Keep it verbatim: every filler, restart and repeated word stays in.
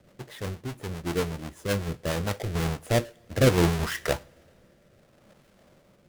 Sentitzen diren gizon eta emakumeentzat reggae musika.